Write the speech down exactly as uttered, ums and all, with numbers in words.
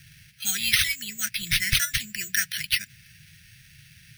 可以書面或填寫申請表格提出。